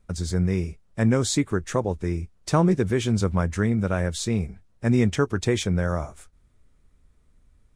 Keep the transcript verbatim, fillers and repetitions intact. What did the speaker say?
is in thee, and no secret troubleth thee, tell me the visions of my dream that I have seen, and the interpretation thereof.